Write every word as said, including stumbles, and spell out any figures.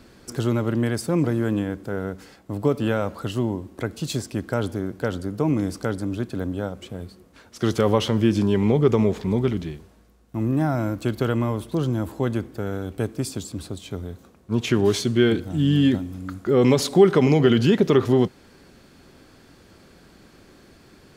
Скажу на примере в своем районе, это в год я обхожу практически каждый, каждый дом, и с каждым жителем я общаюсь. Скажите, а в вашем ведении много домов, много людей? У меня территория моего обслуживания входит пять тысяч семьсот человек. Ничего себе. Да, и да, да. насколько много людей, которых вы вот